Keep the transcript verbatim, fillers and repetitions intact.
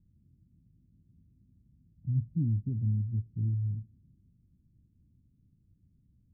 Включи ебаный детский режим.